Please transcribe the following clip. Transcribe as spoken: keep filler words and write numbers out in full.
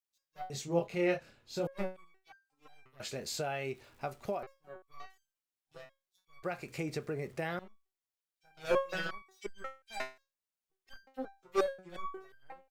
this rock here. So let's say have quite a bracket key to bring it down.